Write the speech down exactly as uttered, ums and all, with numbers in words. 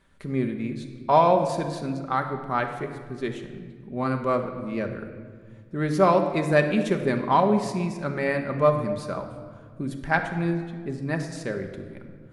communities, all the citizens occupy fixed positions, one above the other. The result is that each of them always sees a man above himself, whose patronage is necessary to him.